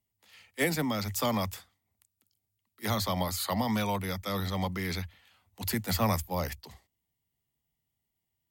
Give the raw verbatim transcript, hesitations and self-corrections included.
ensimmäiset sanat, ihan sama, sama melodia tai oikein sama biisi, mutta sitten sanat vaihtui.